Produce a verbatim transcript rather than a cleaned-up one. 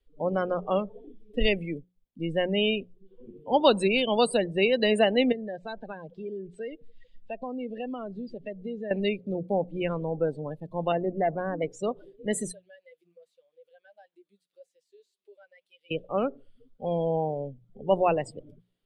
On en a un très vieux. Des années, on va dire, on va se le dire, des années mille neuf cents tranquilles, tu sais. Fait qu'on est vraiment dû, ça fait des années que nos pompiers en ont besoin. Fait qu'on va aller de l'avant avec ça, mais c'est seulement un avis de motion. On est vraiment dans le début du processus pour en acquérir un. On, on va voir la suite.